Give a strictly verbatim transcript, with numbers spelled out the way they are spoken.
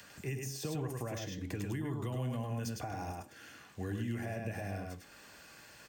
It's so refreshing because we were going on this path where you had to have